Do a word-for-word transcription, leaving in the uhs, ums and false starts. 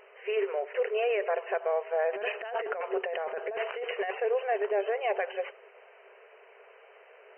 filmów, turnieje warszawowe, warsztaty komputerowe, plastyczne, przeróżne wydarzenia, także